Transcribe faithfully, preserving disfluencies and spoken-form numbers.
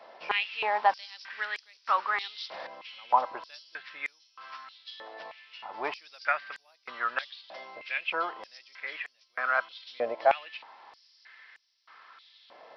I hear that they have really great programs. And I want to present this to you. I wish you the best of luck in your next venture in education at Grand Rapids Community College.